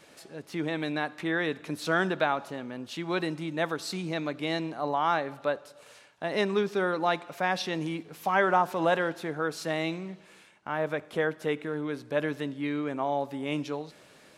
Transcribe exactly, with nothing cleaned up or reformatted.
to him in that period, concerned about him, and she would indeed never see him again alive. But in Luther-like fashion, he fired off a letter to her saying, I have a caretaker who is better than you and all the angels.